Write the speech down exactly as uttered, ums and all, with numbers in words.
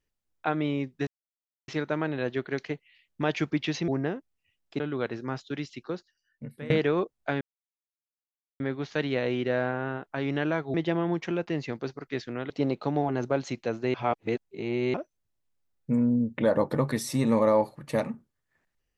A mí, de cierta manera, yo creo que Machu Picchu es una que los lugares más turísticos, Ujú. pero a mí me gustaría ir a, hay una laguna, me llama mucho la atención, pues porque es uno, de los- tiene como unas balsitas de jabet, eh, Mm, claro, creo que sí he logrado escuchar.